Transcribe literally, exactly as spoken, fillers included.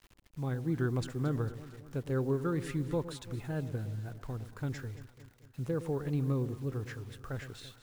My reader must remember that there were very few books to be had then in that part of the country, and therefore any mode of literature was precious.